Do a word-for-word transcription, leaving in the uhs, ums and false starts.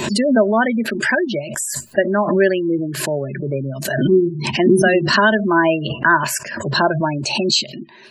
doing a lot of different projects, but not really moving forward with any of them. Mm. And so part of my ask, or part of my intention,